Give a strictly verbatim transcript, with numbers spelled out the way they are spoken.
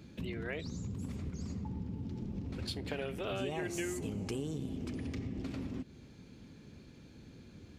You right? Like some kind of uh, yes, your new. Indeed.